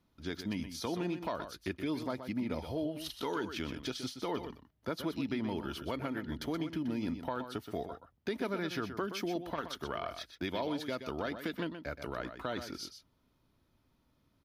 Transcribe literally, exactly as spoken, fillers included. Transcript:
Just need so many parts, it feels like you need a whole storage unit just to store them. That's what eBay Motors' one hundred twenty-two million parts are for. Think of it as your virtual parts garage. They've always got the right fitment at the right prices.